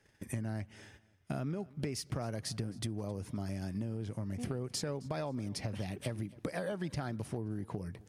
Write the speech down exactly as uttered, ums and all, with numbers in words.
and I uh, milk-based products don't do well with my uh, nose or my throat. So by all means, have that every every time before we record.